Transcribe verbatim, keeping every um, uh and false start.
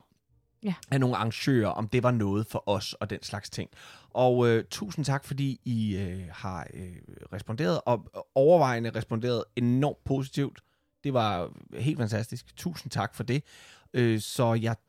ja. af nogle arrangører, om det var noget for os og den slags ting. Og øh, tusind tak, fordi I øh, har øh, responderet, og overvejende responderet enormt positivt. Det var helt fantastisk. Tusind tak for det. Øh, så jeg